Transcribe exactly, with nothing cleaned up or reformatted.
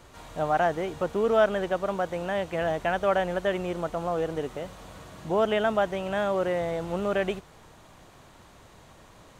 வராது. இப்போ தூர் வாரினதுக்கப்புறம் பார்த்திங்கன்னா கிணத்தோட நிலத்தடி நீர் மட்டம்லாம் உயர்ந்திருக்கு. போர்லாம் பார்த்திங்கன்னா ஒரு முந்நூறு அடிக்கு